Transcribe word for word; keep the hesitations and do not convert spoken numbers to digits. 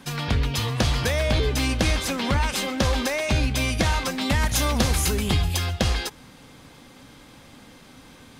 Maybe it's irrational, maybe I'm a natural freak.